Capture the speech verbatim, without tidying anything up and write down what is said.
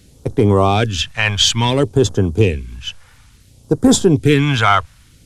connecting rods and smaller piston pins. The piston pins are